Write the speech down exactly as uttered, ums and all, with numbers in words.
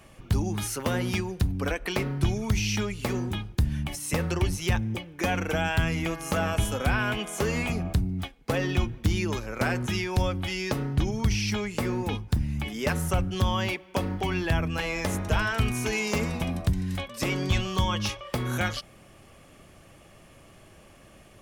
Ту свою проклятущую все друзья угорают, засранцы. Полюбил радиоведущую я с одной популярной станции. День и ночь хожу